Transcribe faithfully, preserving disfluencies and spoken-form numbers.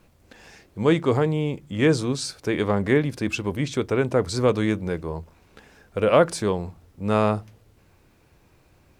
Moi kochani, Jezus w tej Ewangelii, w tej przypowieści o talentach wzywa do jednego. Reakcją na